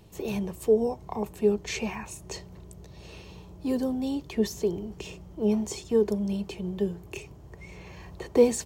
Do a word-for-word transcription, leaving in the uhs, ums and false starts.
and fall off your chest. You don't need to think, and you don't need to look. Today's